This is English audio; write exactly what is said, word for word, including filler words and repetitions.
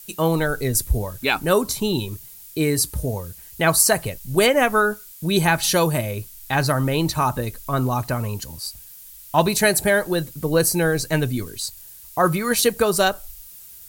owner is poor. Yeah. No team is poor. Now, second, whenever we have Shohei as our main topic on Locked On Angels, I'll be transparent with the listeners and the viewers. Our viewership goes up.